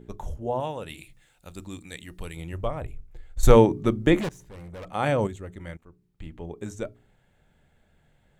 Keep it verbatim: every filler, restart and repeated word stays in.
the quality of the gluten that you're putting in your body. So the biggest thing that I always recommend for people is that